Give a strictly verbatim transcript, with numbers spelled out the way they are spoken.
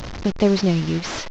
but there was no use.